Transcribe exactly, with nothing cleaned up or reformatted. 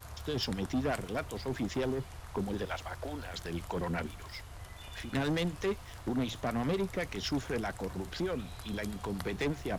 sometida a relatos oficiales como el de las vacunas del coronavirus. Finalmente, una Hispanoamérica que sufre la corrupción y la incompetencia